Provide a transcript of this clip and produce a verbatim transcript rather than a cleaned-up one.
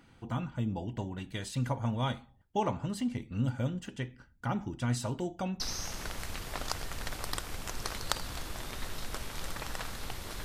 但係冇道理嘅升級向歪。布林肯星期五響出席柬埔寨首都金